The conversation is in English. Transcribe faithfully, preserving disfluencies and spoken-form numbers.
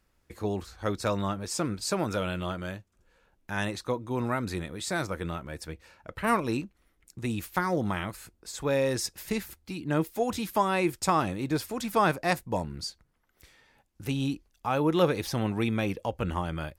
called Hotel Nightmare. Some someone's having a nightmare, and it's got Gordon Ramsay in it, which sounds like a nightmare to me. Apparently, the foul mouth swears fifty, no, forty-five times. He does forty-five F bombs. The I would love it if someone remade Oppenheimer